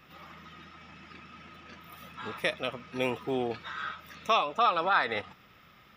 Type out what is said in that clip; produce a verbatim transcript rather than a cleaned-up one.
แค่นะครับหนึ่งคูท่องท่องละว่ายนี่